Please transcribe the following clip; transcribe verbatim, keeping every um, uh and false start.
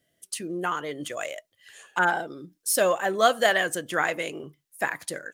to not enjoy it. Um, so I love that as a driving factor.